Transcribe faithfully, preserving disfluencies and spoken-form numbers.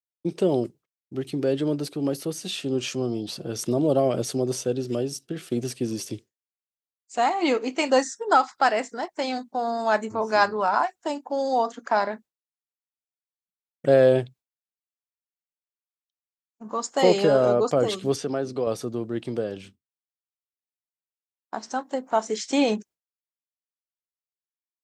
Então, Breaking Bad é uma das que eu mais tô assistindo ultimamente. Essa, na moral, essa é uma das séries mais perfeitas que existem. Sério? E tem dois spin-off, parece, né? Tem um com o advogado Sim. lá e tem com o outro cara. É, Eu qual gostei, que é eu, eu a parte que gostei. você mais gosta do Breaking Bad? Faz tanto tempo que eu assisti.